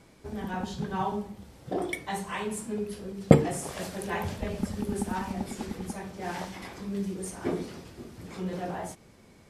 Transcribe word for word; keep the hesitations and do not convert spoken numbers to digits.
den arabischen Raum als eins nimmt und als, als Vergleich vielleicht zu den U S A herzieht und sagt, ja, die mögen die U S A nicht, begründeterweise.